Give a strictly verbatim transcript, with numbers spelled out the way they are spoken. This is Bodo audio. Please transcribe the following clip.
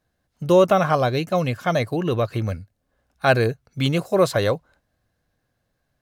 द' दानहालागै गावनि खानाइखौ लोबाखैमोन आरो बिनि खर' सायाव